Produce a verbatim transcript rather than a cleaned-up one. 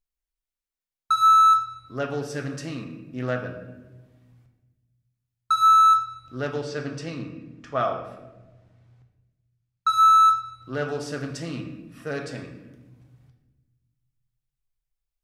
Level seventeen, eleven. Level seventeen, twelve. Level seventeen, thirteen.